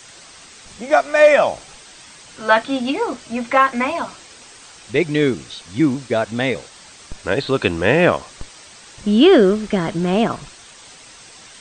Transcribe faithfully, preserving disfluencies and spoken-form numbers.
You got mail. Lucky you. You've got mail. Big news. You've got mail. Nice looking mail. You've got mail.